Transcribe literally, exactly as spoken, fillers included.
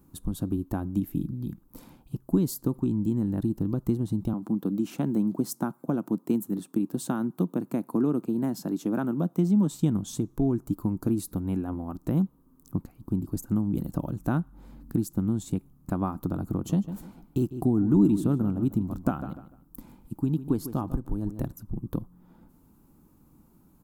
responsabilità di figli. E questo quindi nel rito del battesimo sentiamo appunto discende in quest'acqua la potenza dello Spirito Santo, perché coloro che in essa riceveranno il battesimo siano sepolti con Cristo nella morte, ok, quindi questa non viene tolta, Cristo non si è cavato dalla croce, e con Lui risorgono alla vita immortale. E quindi questo apre poi al terzo punto.